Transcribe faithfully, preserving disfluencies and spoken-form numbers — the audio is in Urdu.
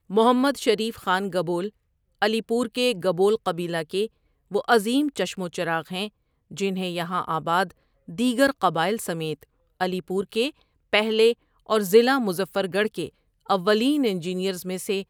محمد شریف خان گبول علی پور کے گبول قبیلہ کے وہ عظیم چشم و چراغ ہیں جنہیں یہاں آباد دیگر قبائل سمیت علی پور کے پہلے اور ضلع مظفر گڑھ کے اولین انجینئرز میں سے